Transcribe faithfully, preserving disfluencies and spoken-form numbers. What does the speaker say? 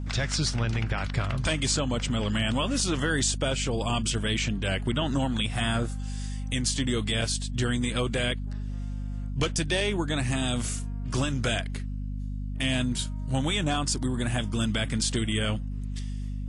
texas lending dot com. Thank you so much, Miller Man. Well, this is a very special observation deck. We don't normally have in-studio guests during the O-Deck, but today we're going to have Glenn Beck. And when we announced that we were going to have Glenn Beck in studio,